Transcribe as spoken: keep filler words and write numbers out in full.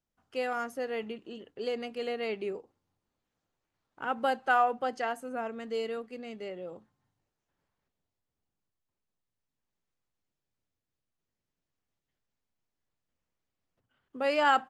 के वहां से रेडी लेने के लिए रेडी हो। आप बताओ पचास हजार में दे रहे हो कि नहीं दे रहे हो? भाई आप